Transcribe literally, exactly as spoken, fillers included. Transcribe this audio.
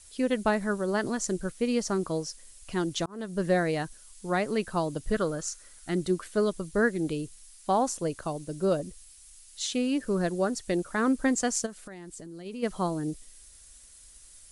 executed by her relentless and perfidious uncles, Count John of Bavaria, rightly called the Pitiless, and Duke Philip of Burgundy, falsely called the Good. She, who had once been Crown Princess of France and Lady of Holland,